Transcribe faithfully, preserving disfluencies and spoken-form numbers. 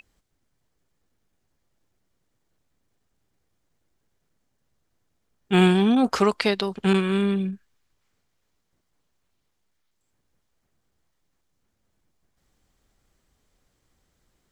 음, 그렇게도, 음,